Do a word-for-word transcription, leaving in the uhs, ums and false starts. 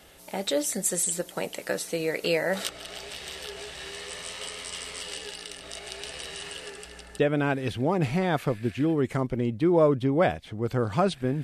edges, since this is the point that goes through your ear. Devanat is one half of the jewelry company Duo Duet with her husband,